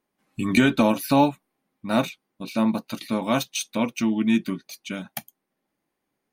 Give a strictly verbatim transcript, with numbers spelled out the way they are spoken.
Ингээд Орлов нар Улаанбаатар руу гарч Дорж өвгөнийг үлджээ.